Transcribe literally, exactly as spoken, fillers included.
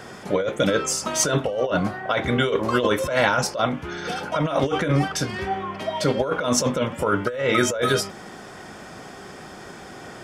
with, and it's simple and I can do it really fast. I'm I'm not looking to to work on something for days. I just